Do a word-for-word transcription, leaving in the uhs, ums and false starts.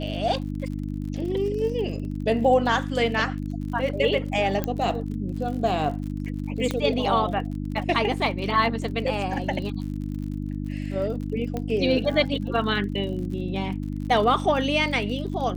อืมเป็นโบนัสเลยนะ ได้ได้เป็นแอร์แล้วก็แบบอื้อฮือเครื่องแบบ Christian Dior Dior แบบแบบใครก็ใส่ไม่ได้เพราะฉันเป็นแอร์อย่างเงี้ย เอออุ๊ยเขาเก๋ชีวิตก็จะดี มาก ประมาณหนึ่งงี้ไงแต่ว่าโคเรียนน่ะยิ่งโหด